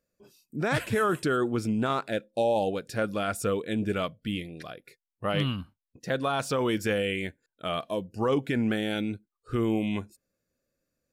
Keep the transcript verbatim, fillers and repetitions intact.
That character was not at all what Ted Lasso ended up being like, right? Mm. Ted Lasso is a uh, a broken man whom